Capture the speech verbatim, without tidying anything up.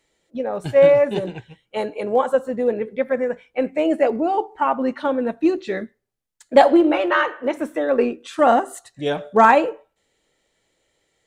you know, says and, and, and wants us to do, and different things, and things that will probably come in the future that we may not necessarily trust. Yeah. Right.